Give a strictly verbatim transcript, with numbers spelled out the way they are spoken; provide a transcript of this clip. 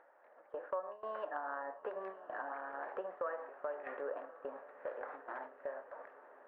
Okay, for me, uh, think, uh, think twice before you do anything. That is my answer.